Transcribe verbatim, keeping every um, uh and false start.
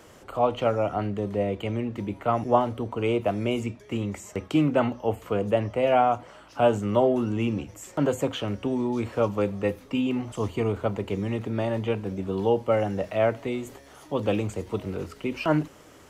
culture and the community become one to create amazing things. The kingdom of Dantera has no limits. On the section two we have the team, so here we have the community manager, the developer and the artist. All the links I put in the description. And